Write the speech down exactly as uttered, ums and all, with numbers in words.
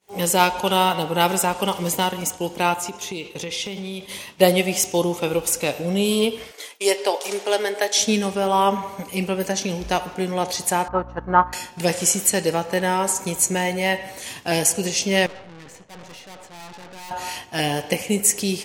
zákona nebo návrh zákona o mezinárodní spolupráci při řešení daňových sporů v Evropské unii. Je to implementační novela, implementační lhůta uplynula třicátého června dva tisíce devatenáct, nicméně skutečně se tam řešila celá řada technických